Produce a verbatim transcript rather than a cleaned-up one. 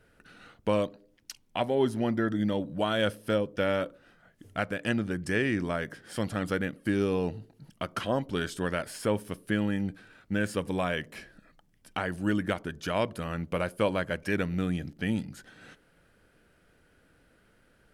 But I've always wondered, you know, why I felt that at the end of the day, like sometimes I didn't feel accomplished, or that self-fulfillingness of like, I really got the job done, but I felt like I did a million things.